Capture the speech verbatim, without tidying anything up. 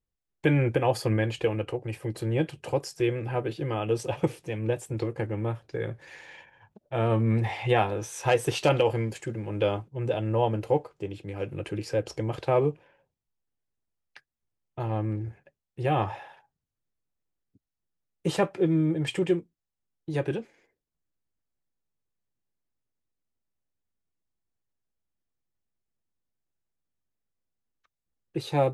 Bin, bin auch so ein Mensch, der unter Druck nicht funktioniert. Trotzdem habe ich immer alles auf dem letzten Drücker gemacht. Äh, Ähm, ja, das heißt, ich stand auch im Studium unter, unter enormen Druck, den ich mir halt natürlich selbst gemacht habe. Ähm, ja, ich habe im, im Studium, ja bitte? Ich habe